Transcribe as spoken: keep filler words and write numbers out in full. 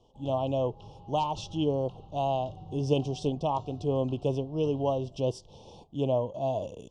You know, I know last year uh, it was interesting talking to him because it really was just, you know, uh,